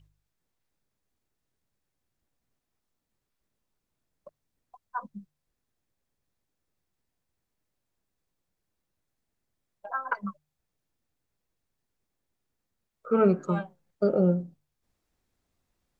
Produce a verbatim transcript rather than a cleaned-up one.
그러니까. 어, 어.